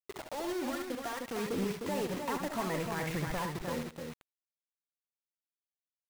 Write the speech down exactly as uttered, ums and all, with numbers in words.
Only work the factories in the state with ethical manufacturing practices.